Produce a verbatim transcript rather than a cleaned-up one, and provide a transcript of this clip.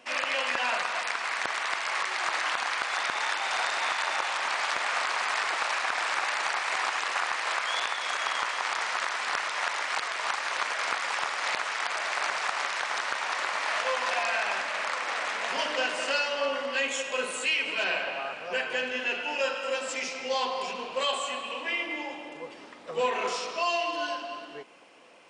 Votação expressiva da candidatura de Francisco Lopes no próximo domingo corresponde